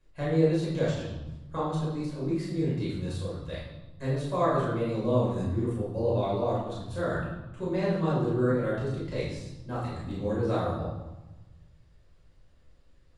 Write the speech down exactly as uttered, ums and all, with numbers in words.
Henrietta's suggestion promised at least a week's immunity from this sort of thing, and as far as remaining alone in the beautiful Bolivar Lodge was concerned, to a man of my literary and artistic tastes, nothing could be more desirable.